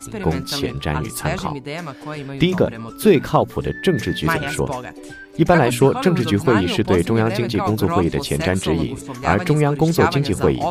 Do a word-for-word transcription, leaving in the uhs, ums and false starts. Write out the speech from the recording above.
提供前瞻与参考。第一个，最靠谱的政治局怎么说？一般来说，政治局会议是对中央经济工作会议的前瞻指引，而中央工作经济会议